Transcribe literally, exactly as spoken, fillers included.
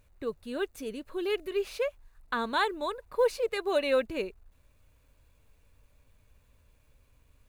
টোকিওর cherry ফুলের দৃশ্যে আমার মন খুশিতে ভরে ওঠে।